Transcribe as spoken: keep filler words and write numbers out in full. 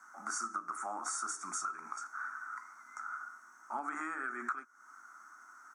This is the default system settings. Over here, if you click